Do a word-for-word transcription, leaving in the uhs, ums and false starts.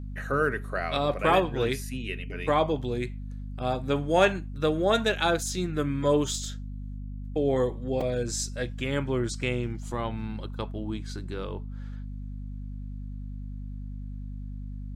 heard a crowd, uh, but probably, I didn't really see anybody. Probably. Uh, the one the one that I've seen the most for was a Gamblers game from a couple weeks ago.